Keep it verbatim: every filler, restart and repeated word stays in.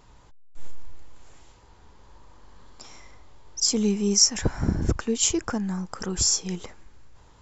телевизор включи канал карусель